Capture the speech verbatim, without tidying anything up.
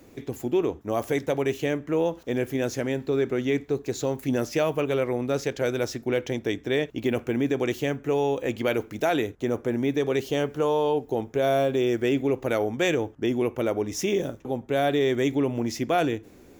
proyectos futuros. Nos afecta, por ejemplo, en el financiamiento de proyectos que son financiados, valga la redundancia, a través de la circular treinta y tres y que nos permite, por ejemplo, equipar hospitales, que nos permite, por ejemplo, comprar eh, vehículos para bomberos, vehículos para la policía, comprar eh, vehículos municipales.